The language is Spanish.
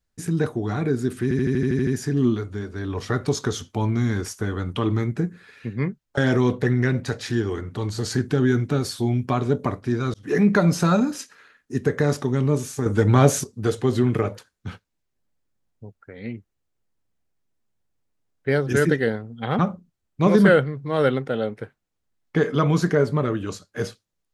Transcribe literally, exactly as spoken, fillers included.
difícil de jugar, es difícil de, de los retos que supone este, eventualmente, Ujú. pero te engancha chido. Entonces sí te avientas un par de partidas bien cansadas y te quedas con ganas de más después de un rato. Ok. Fíjate, Y fíjate sí, que, ajá. ah, no, No sé, dime, no, adelante, adelante. que la música es maravillosa, eso.